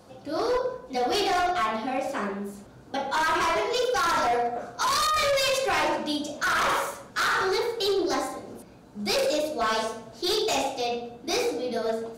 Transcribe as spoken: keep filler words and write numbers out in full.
to the widow and her sons. But our Heavenly Father always tries to teach us uplifting lessons. This is why He tested this widow's